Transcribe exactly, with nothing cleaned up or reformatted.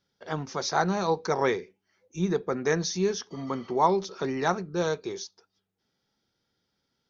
Amb façana al carrer i dependències conventuals al llarg d'aquest.